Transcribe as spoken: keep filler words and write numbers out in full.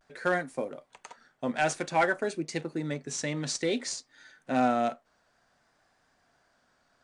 the current photo. Um, as photographers, we typically make the same mistakes. Uh,